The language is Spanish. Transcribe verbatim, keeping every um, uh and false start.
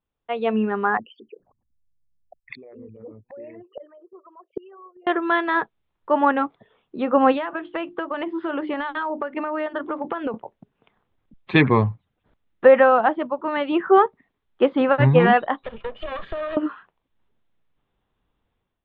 y a mi mamá, qué sé yo. Claro, Y claro, después sí. él me dijo como, sí, obvio, hermana, ¿cómo no? Y yo como, ya, perfecto, con eso solucionado, ¿para qué me voy a andar preocupando, po? Sí, pues. Pero hace poco me dijo que se iba a quedar hasta el próximo sábado.